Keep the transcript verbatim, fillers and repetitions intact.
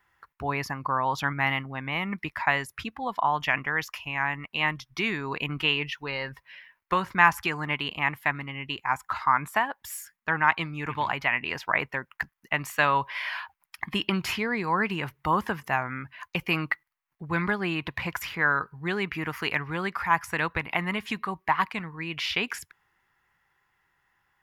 boys and girls or men and women, because people of all genders can and do engage with both masculinity and femininity as concepts. They're not immutable mm-hmm. identities, right? They're, and so the interiority of both of them, I think Wimberly depicts here really beautifully and really cracks it open. And then if you go back and read Shakespeare,